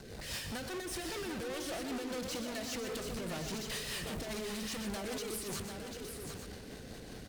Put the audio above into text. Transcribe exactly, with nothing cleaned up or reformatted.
Natomiast wiadomo było, że oni będą chcieli na siłę to wprowadzić. Tutaj liczymy na rodziców.